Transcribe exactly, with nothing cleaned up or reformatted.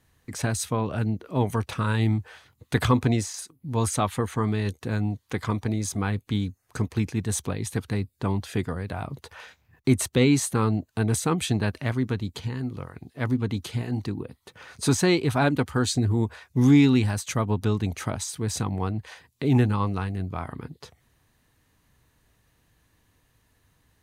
successful, and over time the companies will suffer from it, and the companies might be completely displaced if they don't figure it out. It's based on an assumption that everybody can learn, everybody can do it. So say if I'm the person who really has trouble building trust with someone in an online environment,